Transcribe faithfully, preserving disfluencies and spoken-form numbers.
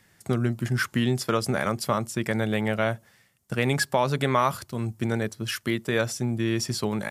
den Olympischen Spielen zwanzig einundzwanzig eine längere Trainingspause gemacht und bin dann etwas später erst in die Saison